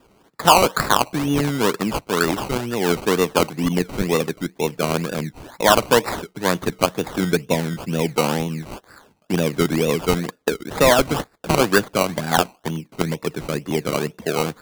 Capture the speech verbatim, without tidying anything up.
call it copying or inspiration or sort of like remixing what other people have done. And a lot of folks who are on TikTok assume that Bones know Bones, you know, videos. And so I just kind of riffed on that and came up with this idea that I would pour